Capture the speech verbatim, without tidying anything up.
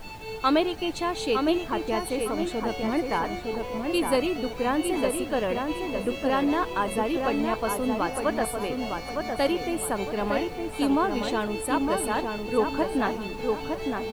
अमेरिकेच्या शेती खात्याचे संशोधक म्हणतात की जरी डुकरांचे लसीकरण डुकरांना आजारी पडण्यापासून वाचवत असले तरी ते संक्रमण किंवा विषाणूचा प्रसार रोखत नाही रोखत नाही